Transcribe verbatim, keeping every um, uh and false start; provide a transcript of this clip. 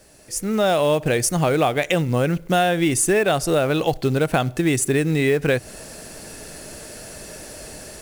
Og Prøysen har jo laget enormt med viser, altså det er vel åtte hundre og femti viser i den nye Prøysen.